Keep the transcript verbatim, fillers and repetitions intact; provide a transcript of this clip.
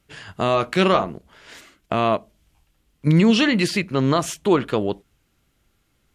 к Ирану. Неужели действительно настолько вот